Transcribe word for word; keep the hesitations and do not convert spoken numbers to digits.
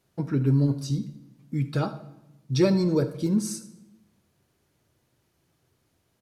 Temple de Monty, Utah, Janine Watkins.